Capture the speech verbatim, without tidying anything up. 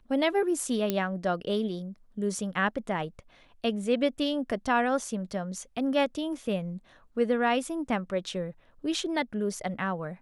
Whenever we see a young dog ailing, losing appetite, exhibiting catarrhal symptoms, and getting thin with a rising temperature, we should not lose an hour.